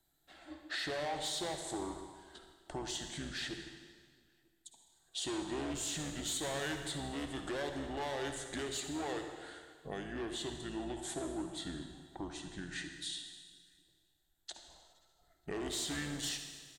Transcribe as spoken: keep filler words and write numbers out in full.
shall suffer persecution. So those who decide to live a godly life, guess what? Uh, you have something to look forward to, persecutions. Now this seems